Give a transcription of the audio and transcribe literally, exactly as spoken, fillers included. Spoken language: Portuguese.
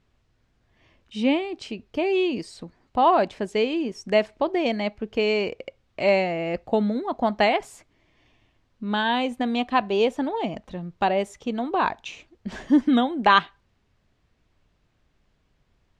Gente, que isso? Pode fazer isso? Deve poder, né? Porque é comum, acontece, mas na minha cabeça não entra. Parece que não bate. Não dá.